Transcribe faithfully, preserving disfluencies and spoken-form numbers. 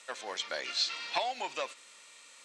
Air Force Base, home of the